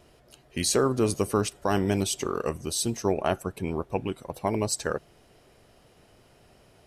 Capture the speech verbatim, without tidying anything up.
He served as the first Prime Minister of the Central African Republic Autonomous Territory.